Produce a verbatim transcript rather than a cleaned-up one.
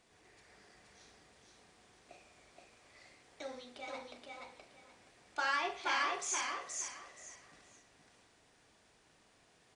And we get, and we get five halves.